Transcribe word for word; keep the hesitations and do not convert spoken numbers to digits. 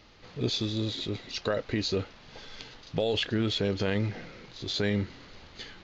This is just a scrap piece of ball screw, the same thing. It's the same